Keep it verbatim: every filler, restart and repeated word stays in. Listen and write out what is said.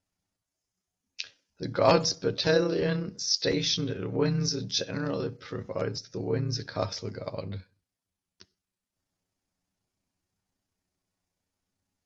The Guards Battalion stationed at Windsor generally provides the Windsor Castle Guard.